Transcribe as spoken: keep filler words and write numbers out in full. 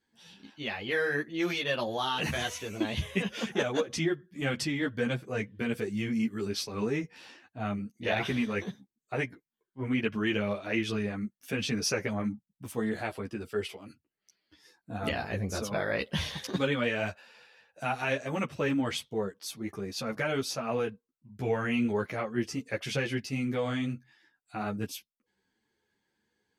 Yeah, you're you eat it a lot faster than I. Yeah, what to your you know to your benefit like benefit you eat really slowly. Um, yeah, yeah, I can eat like I think when we eat a burrito, I usually am finishing the second one before you're halfway through the first one. Um, yeah, I think that's so, about right. But anyway, uh, I, I want to play more sports weekly, so I've got a solid, boring workout routine, exercise routine going. Uh, that's